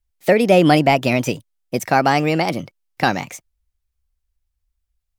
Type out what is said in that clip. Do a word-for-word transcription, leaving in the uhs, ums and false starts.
thirty day money-back guarantee. It's car buying reimagined. CarMax.